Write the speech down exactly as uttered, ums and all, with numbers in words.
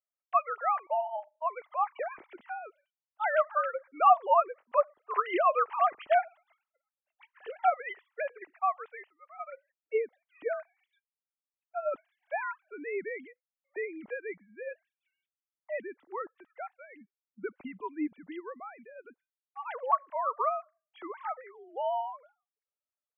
Underground Ball on the Podcast Cast. I have heard not one, but three other podcasts have extended conversations about it. It's just a fascinating thing that exists, and it's worth discussing. The people need to be reminded. I want Barbara to have a long